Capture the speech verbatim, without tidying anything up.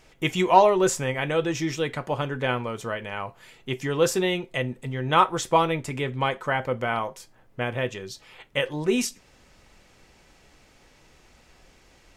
If you all are listening, I know there's usually a couple hundred downloads right now. If you're listening and, and you're not responding to give Mike crap about Matt Hedges, at least